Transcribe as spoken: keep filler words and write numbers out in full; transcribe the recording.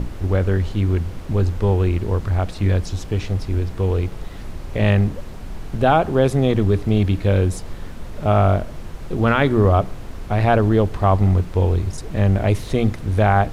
whether he would was bullied, or perhaps you had suspicions he was bullied. And that resonated with me because uh, when I grew up, I had a real problem with bullies. And I think that